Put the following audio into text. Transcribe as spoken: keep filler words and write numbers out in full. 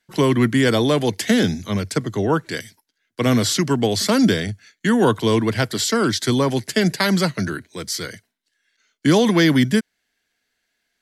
workload would be at a level ten on a typical workday. But on a Super Bowl Sunday, your workload would have to surge to level ten times one hundred, let's say. The old way we did